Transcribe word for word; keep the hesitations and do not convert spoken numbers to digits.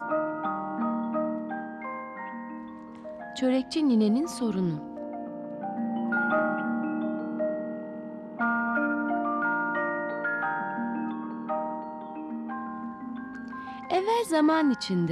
Çörekçi ninenin sorunu. Evvel zaman içinde